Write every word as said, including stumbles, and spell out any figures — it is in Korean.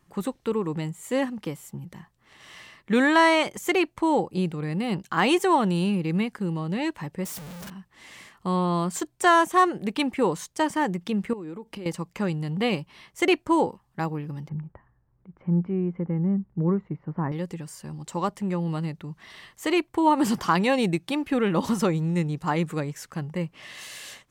고속도로 로맨스 함께했습니다. 룰라의 쓰리 포 이 노래는 아이즈원이 리메이크 음원을 발표했습니다. 어, 숫자 삼 느낌표, 숫자 사 느낌표 이렇게 적혀 있는데 쓰리 포라고 읽으면 됩니다. 젠지 세대는 모를 수 있어서 알려드렸어요. 뭐 저 같은 경우만 해도 쓰리 포 하면서 당연히 느낌표를 넣어서 읽는 이 바이브가 익숙한데